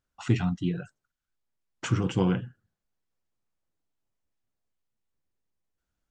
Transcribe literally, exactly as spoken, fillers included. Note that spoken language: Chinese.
非常低的，出售座位。